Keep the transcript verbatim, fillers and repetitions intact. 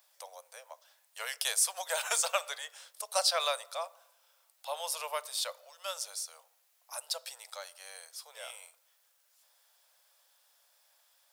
건데 막 열 개, 스무 개 하는 사람들이 똑같이 하려니까 밤옷으로 할 때 진짜 울면서 했어요. 안 잡히니까 이게 손이. 야.